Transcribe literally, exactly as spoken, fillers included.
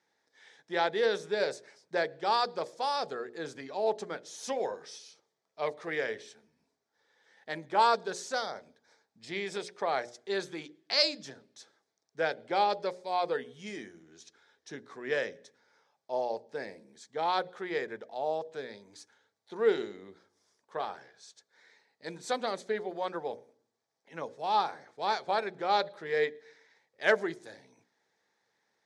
The idea is this, that God the Father is the ultimate source of creation. And God the Son, Jesus Christ, is the agent that God the Father used to create all things. God created all things through Christ. And sometimes people wonder, well, you know, why? Why, why did God create everything?